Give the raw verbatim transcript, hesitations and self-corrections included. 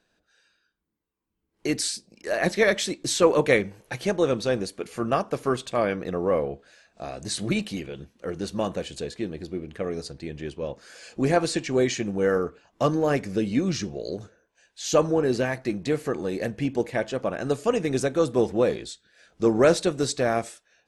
It's I think actually so okay. I can't believe I'm saying this, but for not the first time in a row, uh, this week even, or this month, I should say, excuse me, because we've been covering this on T N G as well. We have a situation where, unlike the usual, someone is acting differently, and people catch up on it. And the funny thing is that goes both ways. The rest of the staff